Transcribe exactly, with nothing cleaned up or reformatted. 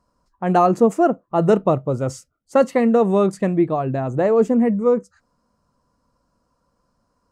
and also for other purposes. Such kind of works can be called as diversion head works.